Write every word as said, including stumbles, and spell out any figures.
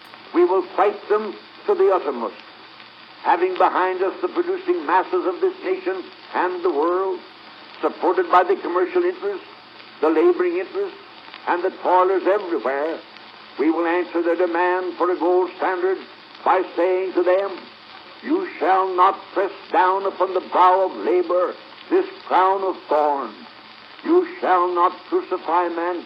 We will fight them to the uttermost, having behind us the producing masses of this nation and the world, supported by the commercial interests, the laboring interests, and the toilers everywhere. We will answer their demand for a gold standard by saying to them, you shall not press down upon the brow of labor this crown of thorns. You shall not crucify man's